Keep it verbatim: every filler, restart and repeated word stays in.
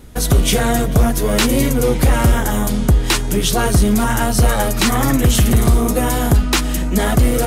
Скучаю по твоим рукам. Пришла зима, а за окном лишь вьюга. Набираю